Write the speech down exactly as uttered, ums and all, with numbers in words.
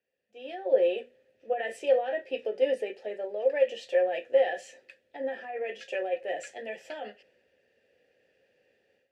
Ideally, what I see a lot of people do is they play the low register like this and the high register like this, and their thumb